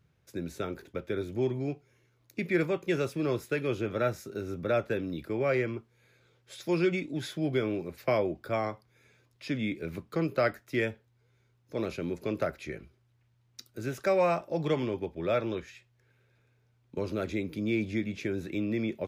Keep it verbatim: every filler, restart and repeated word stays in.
Sankt Petersburgu i pierwotnie zasłynął z tego, że wraz z bratem Mikołajem stworzyli usługę V K, czyli w kontakcie, po naszemu w kontakcie. Zyskała ogromną popularność. Można dzięki niej dzielić się z innymi